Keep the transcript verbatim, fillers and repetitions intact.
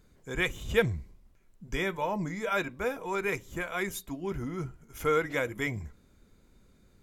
Rekkje. Det var mye erbe å rekke ei stor hu før gerving.